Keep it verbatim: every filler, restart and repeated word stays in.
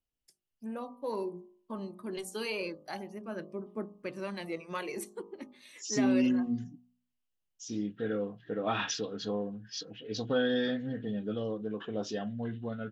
loco con, con esto de hacerse pasar por, por personas y animales, la verdad. Sí, sí, pero, pero ah, eso, eso, eso, eso fue, en mi opinión, de lo, de lo que lo hacía muy bueno